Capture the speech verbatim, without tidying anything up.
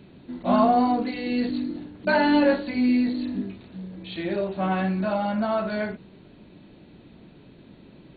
All these fantasies, she'll find another.